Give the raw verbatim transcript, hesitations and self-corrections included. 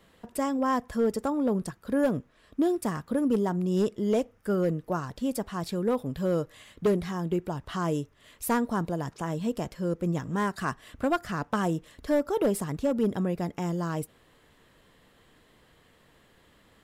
แจ้งว่าเธอจะต้องลงจากเครื่องเนื่องจากเครื่องบินลำนี้เล็กเกินกว่าที่จะพาเชลโลของเธอเดินทางโดยปลอดภัยสร้างความประหลาดใจให้แก่เธอเป็นอย่างมากค่ะเพราะว่าขาไปเธอก็โดยสารเที่ยวบินอเมริกันแอร์ไลน์